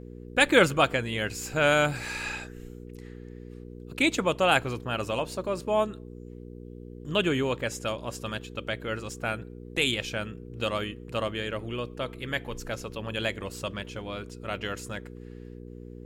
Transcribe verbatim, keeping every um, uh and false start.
Packers Buccaneers. A két csapat találkozott már az alapszakaszban. Nagyon jól kezdte azt a meccset a Packers, aztán teljesen darab, darabjaira hullottak. Én megkockáztatom, hogy a legrosszabb meccse volt Rodgersnek